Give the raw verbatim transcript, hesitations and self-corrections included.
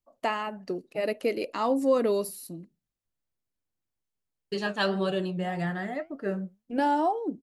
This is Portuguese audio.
Tado, que era aquele alvoroço. Você já estava morando em B H na época? Não,